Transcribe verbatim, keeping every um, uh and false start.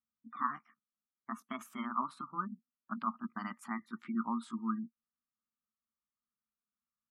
Tag, das Beste herauszuholen und doch mit meiner Zeit so viel rauszuholen,